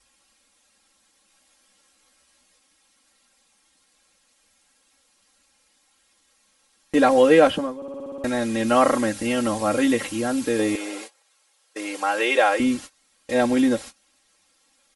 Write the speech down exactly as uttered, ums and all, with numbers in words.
Sí, las bodegas, yo me acuerdo que eran enormes, tenían unos barriles gigantes de, de madera ahí. Era muy lindo.